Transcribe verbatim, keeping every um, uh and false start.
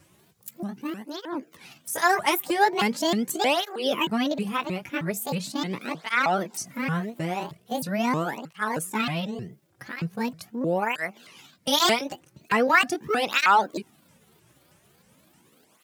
So, as you mentioned, today we are going to be having a conversation about um, the Israel and Palestine conflict war. And I want to point out